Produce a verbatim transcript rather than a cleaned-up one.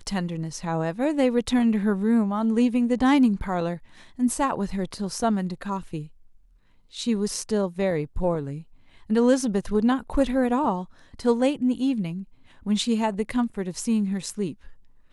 tenderness, however, they returned to her room on leaving the dining parlour, and sat with her till summoned to coffee. She was still very poorly, and Elizabeth would not quit her at all till late in the evening, when she had the comfort of seeing her sleep.